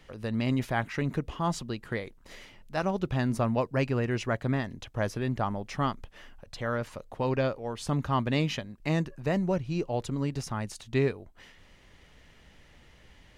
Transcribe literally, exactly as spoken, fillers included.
than manufacturing could possibly create. That all depends on what regulators recommend to President Donald Trump, a tariff, a quota, or some combination, and then what he ultimately decides to do.